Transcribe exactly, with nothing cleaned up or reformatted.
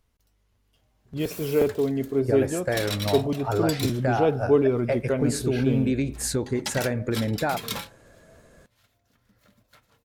Если же этого не произойдет, то будет трудно избежать более радикальных решений.